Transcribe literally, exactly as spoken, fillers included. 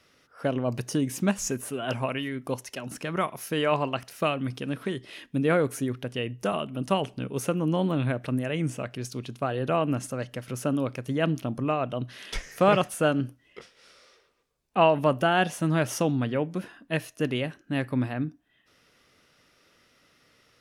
själva betygsmässigt så där har det ju gått ganska bra. För jag har lagt för mycket energi. Men det har ju också gjort att jag är död mentalt nu. Och sen någon gång har jag planerat in saker i stort sett varje dag nästa vecka. För att sen åka till Jämtland på lördagen. För att sen ja, vara där. Sen har jag sommarjobb efter det när jag kommer hem.